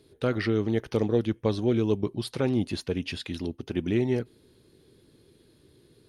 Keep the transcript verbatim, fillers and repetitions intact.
также в некотором роде позволило бы устранить исторические злоупотребления